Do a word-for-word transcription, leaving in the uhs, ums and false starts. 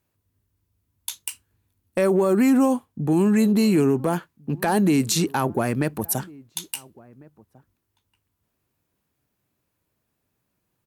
Ewe riro bụ nri ndị Yoruba nke a na-eji agwa emepụta.